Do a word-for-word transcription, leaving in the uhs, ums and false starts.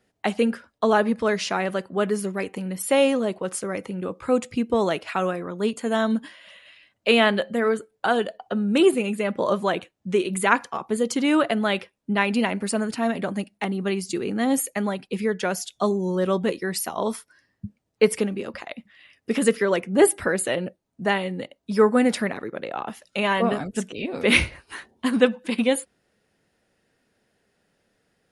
I think a lot of people are shy of like, what is the right thing to say? Like, what's the right thing to approach people? Like, how do I relate to them? And there was an amazing example of like the exact opposite to do. And like ninety-nine percent of the time, I don't think anybody's doing this. And like, if you're just a little bit yourself, it's going to be okay. Because if you're like this person, then you're going to turn everybody off. And oh, I'm the, big, the biggest